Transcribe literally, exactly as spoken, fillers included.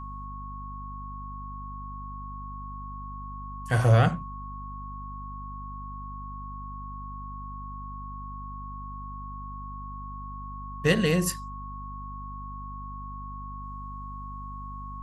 Aham. Beleza.